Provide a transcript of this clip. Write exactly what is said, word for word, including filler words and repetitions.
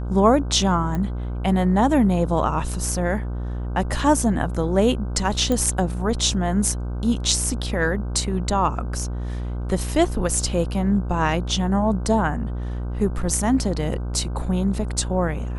Lord John, and another naval officer, a cousin of the late Duchess of Richmond's, each secured two dogs. The fifth was taken by General Dunn, who presented it to Queen Victoria.